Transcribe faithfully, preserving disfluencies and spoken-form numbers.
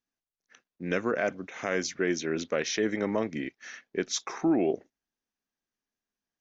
Never advertise razors by shaving a monkey, it's cruel.